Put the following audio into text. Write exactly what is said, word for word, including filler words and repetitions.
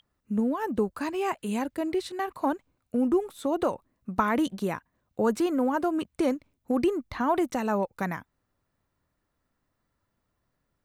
ᱱᱚᱶᱟ ᱫᱳᱠᱟᱱ ᱨᱮᱭᱟᱜ ᱮᱭᱟᱨ ᱠᱚᱱᱰᱤᱥᱚᱱᱟᱨ ᱠᱷᱚᱱ ᱩᱰᱩᱠ ᱥᱚ ᱫᱚ ᱵᱟᱹᱲᱤᱡ ᱜᱮᱭᱟ ᱚᱡᱮ ᱱᱚᱶᱟ ᱫᱚ ᱢᱤᱫᱴᱟᱝ ᱦᱩᱰᱤᱧ ᱴᱷᱟᱶ ᱨᱮ ᱪᱟᱞᱟᱣᱚᱜ ᱠᱟᱱᱟ ᱾